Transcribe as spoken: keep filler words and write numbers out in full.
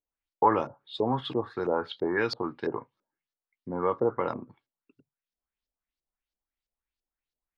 Hola, somos los de la despedida de soltero. Me va preparando.